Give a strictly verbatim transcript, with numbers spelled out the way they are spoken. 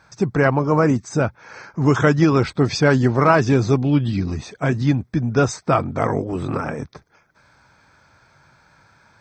Прямо говорится, выходило, что вся Евразия заблудилась. Один Пиндостан дорогу знает.